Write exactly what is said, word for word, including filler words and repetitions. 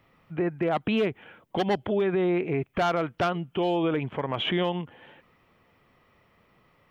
desde a pie, ¿cómo puede estar al tanto de la información